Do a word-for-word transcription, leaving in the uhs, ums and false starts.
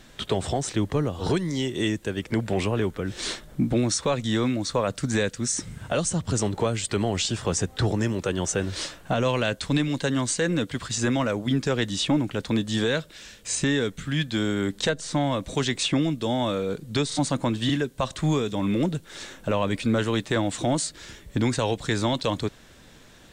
Tout en France, Léopold Renier est avec nous. Bonjour Léopold. Bonsoir Guillaume, bonsoir à toutes et à tous. Alors ça représente quoi justement en chiffres cette tournée Montagne en Seine? Alors la tournée Montagne en Seine, plus précisément la Winter Edition, donc la tournée d'hiver, c'est plus de quatre cents projections dans deux cent cinquante villes partout dans le monde, alors avec une majorité en France, et donc ça représente un total